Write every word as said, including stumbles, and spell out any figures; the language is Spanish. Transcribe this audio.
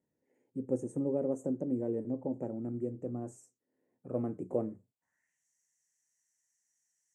Y pues es un lugar bastante amigable, ¿no? Como para un ambiente más romanticón.